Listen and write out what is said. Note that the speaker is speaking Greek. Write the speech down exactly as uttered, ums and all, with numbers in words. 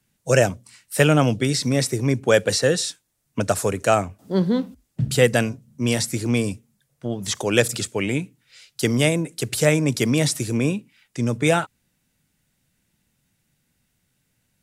Ωραία. Θέλω να μου πεις μια στιγμή που έπεσες, μεταφορικά. Mm-hmm. Ποια ήταν μια στιγμή που δυσκολεύτηκες πολύ και, μια είναι, και ποια είναι και μια στιγμή την οποία